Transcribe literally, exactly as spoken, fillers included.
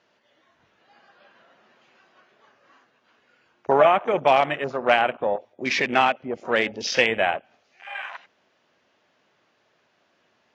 Barack Obama is a radical. We should not be afraid to say that.